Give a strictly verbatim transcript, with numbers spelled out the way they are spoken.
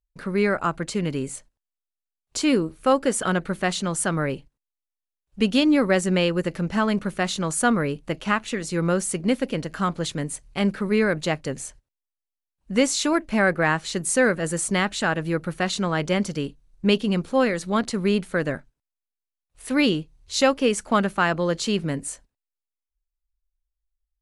Career opportunities. two. Focus on a professional summary. Begin your resume with a compelling professional summary that captures your most significant accomplishments and career objectives. This short paragraph should serve as a snapshot of your professional identity, making employers want to read further. three. Showcase quantifiable achievements.